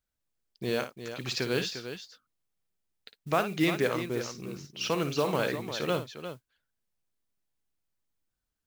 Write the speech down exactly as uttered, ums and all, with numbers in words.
Ja, ja, gebe ich dir recht. Wann gehen wir am besten? Schon im Sommer eigentlich, oder?